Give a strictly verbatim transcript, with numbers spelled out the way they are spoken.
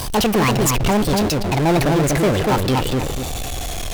entered the line of his compelling agent at a moment when he was clearly off duty.